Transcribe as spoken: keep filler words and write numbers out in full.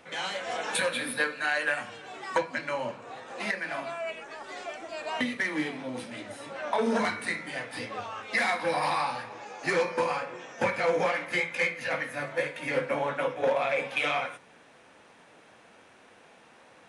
Judges don't neither, but me know. Hear me now. People will movements. I want thing me a thing. You go hard, you're bad. But I want thing King James and make you know no boy can't.